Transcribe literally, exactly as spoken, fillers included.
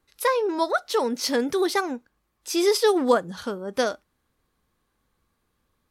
在某种程度上其实是吻合的。